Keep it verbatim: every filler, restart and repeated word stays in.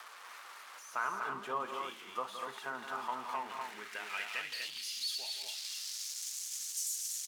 Sam and Georgie thus return to Hong Kong with their identities swapped.